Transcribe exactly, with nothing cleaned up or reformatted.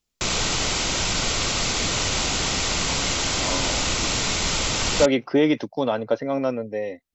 갑자기 그 얘기 듣고 나니까 생각났는데